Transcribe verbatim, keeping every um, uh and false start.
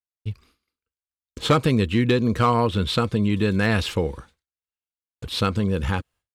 Something that you didn't cause and something you didn't ask for, but something that happened.